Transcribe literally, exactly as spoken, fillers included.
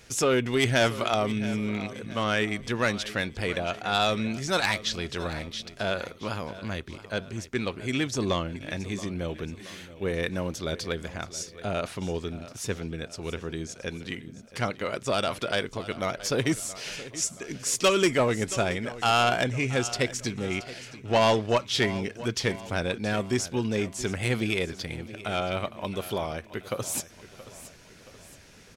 So we have, um, we have um, my deranged friend Peter. Um, he's not actually deranged. Uh, well, maybe. Uh, he's been. He lives alone, and he's in Melbourne, where no one's allowed to leave the house uh, for more than seven minutes or whatever it is, and you can't go outside after eight o'clock at night. So he's slowly going insane, uh, and he has texted me while watching The Tenth Planet. Now this will need some heavy editing uh, on the fly because.